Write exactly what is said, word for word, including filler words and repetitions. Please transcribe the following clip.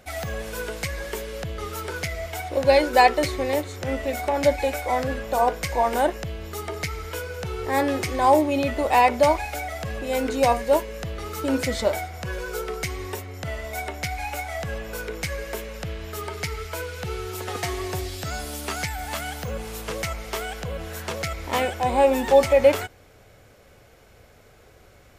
So guys, that is finished, and click on the tick on the top corner, and now we need to add the P N G of the kingfisher. I, I have imported it.